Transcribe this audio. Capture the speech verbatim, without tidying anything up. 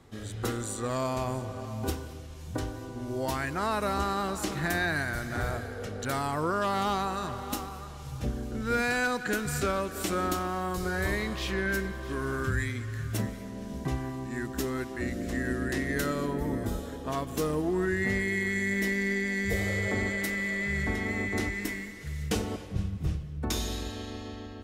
It's bizarre. Why not ask Hannah Dara? They'll consult some ancient Greek. You could be curio of the week.